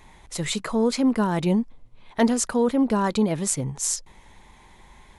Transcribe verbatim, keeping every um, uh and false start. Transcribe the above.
So she called him Guardian, and has called him Guardian ever since.